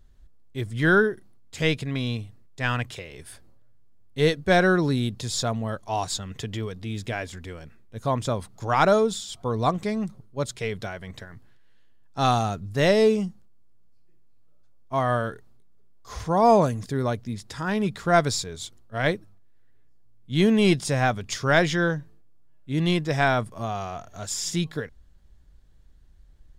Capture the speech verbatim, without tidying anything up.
if you're taking me down a cave, it better lead to somewhere awesome to do what these guys are doing. They call themselves grottos, spelunking. What's cave diving term? Uh, they are crawling through like these tiny crevices, right? You need to have a treasure. You need to have uh, a secret.